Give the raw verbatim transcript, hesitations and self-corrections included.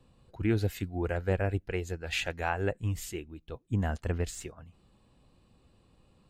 Curiosa figura verrà ripresa da Chagall in seguito in altre versioni.